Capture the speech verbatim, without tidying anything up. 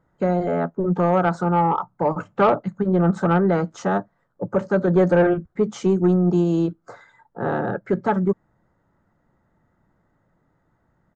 che appunto ora sono a Porto e quindi non sono a Lecce, ho portato dietro il P C, quindi eh, più tardi